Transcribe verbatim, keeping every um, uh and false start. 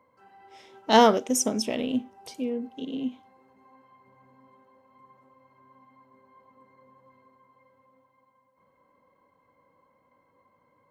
Oh, but this one's ready. Two gi.